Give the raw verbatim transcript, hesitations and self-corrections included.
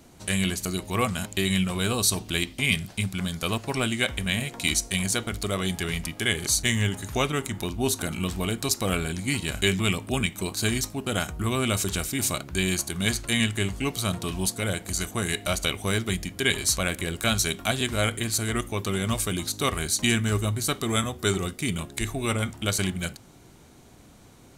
En el Estadio Corona, en el novedoso Play-In implementado por la Liga M X en esta apertura veinte veintitrés, en el que cuatro equipos buscan los boletos para la liguilla, el duelo único se disputará luego de la fecha FIFA de este mes, en el que el Club Santos buscará que se juegue hasta el jueves veintitrés para que alcancen a llegar el zaguero ecuatoriano Félix Torres y el mediocampista peruano Pedro Aquino, que jugarán las eliminatorias.